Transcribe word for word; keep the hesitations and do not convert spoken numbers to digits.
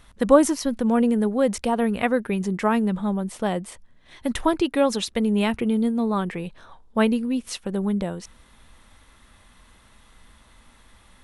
The boys have spent the morning in the woods gathering evergreens and drawing them home on sleds, and twenty girls are spending the afternoon in the laundry, winding wreaths for the windows.